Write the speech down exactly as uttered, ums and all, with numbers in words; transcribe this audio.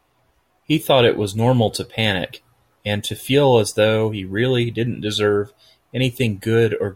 He thought it was normal to panic, and to feel as though he really didn't deserve anything good or